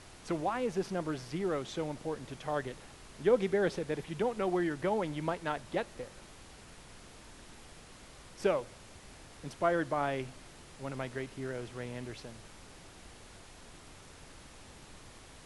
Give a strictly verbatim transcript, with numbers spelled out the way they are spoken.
So why is this number zero so important to target? Yogi Berra said that if you don't know where you're going, you might not get there. So, inspired by one of my great heroes, Ray Anderson,